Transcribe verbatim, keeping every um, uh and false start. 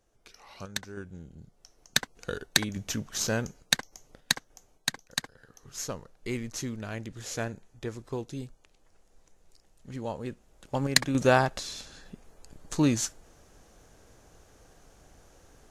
one hundred or eighty-two percent, or some eighty-two, ninety percent difficulty. If you want me want me to do that, please